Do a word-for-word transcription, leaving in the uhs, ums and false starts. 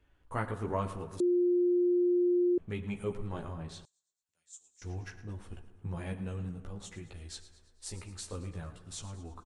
Crack of the rifle of the made me open my eyes. I saw George Milford, whom I had known in the Pell Street days, sinking slowly down to the sidewalk.